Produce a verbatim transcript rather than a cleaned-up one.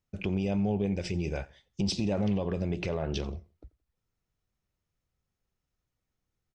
anatomia molt ben definida, inspirada en l'obra de Miquel Àngel.